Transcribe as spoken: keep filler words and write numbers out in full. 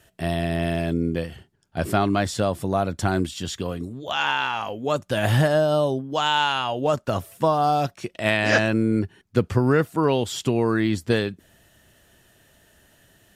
And I found myself a lot of times just going, wow, what the hell? Wow, what the fuck? And the peripheral stories that